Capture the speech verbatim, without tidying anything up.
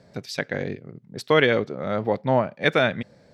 это всякая история, вот, но это